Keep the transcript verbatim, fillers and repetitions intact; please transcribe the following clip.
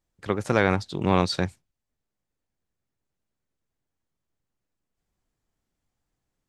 Creo que esta la ganas tú, no lo sé.